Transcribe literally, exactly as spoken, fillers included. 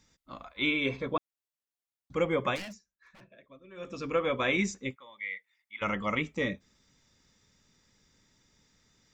Ah, y es que cuando tu propio país, cuando uno le gusta su propio país, es como que, y lo recorriste,